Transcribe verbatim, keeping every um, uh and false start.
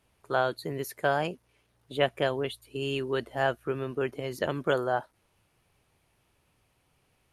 Clouds in the sky? Jaka wished he would have remembered his umbrella.